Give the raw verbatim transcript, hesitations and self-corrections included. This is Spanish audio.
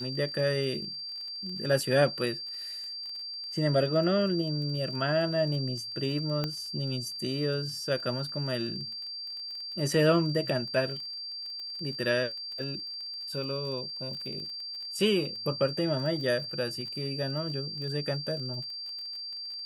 muy de acá de, de la ciudad, pues. Sin embargo, no, ni mi hermana, ni mis primos, ni mis tíos sacamos como el ese don de cantar, literal, solo como que sí, por parte de mi mamá y ya, pero así que diga, no, yo, yo sé cantar, no.